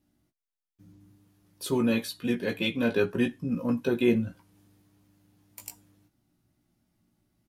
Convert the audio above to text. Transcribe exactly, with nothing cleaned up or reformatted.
Zunächst blieb er Gegner der Briten und der Gen.